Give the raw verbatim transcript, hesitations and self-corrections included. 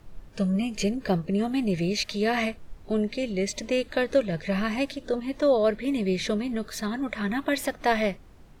तुमने जिन कंपनियों में निवेश किया है उनकी लिस्ट देखकर तो लग रहा है कि तुम्हें तो और भी निवेशों में नुकसान उठाना पड़ सकता है।